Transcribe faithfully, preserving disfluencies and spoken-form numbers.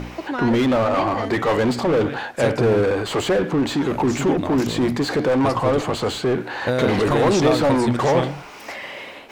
Du mener, og det går Venstre vel, at øh, socialpolitik og kulturpolitik, det skal Danmark holde for sig selv. Kan du begrunde det som kort?